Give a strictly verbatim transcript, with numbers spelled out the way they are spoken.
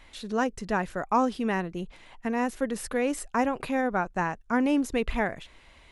should like to die for all humanity, and as for disgrace, I don't care about that. Our names may perish.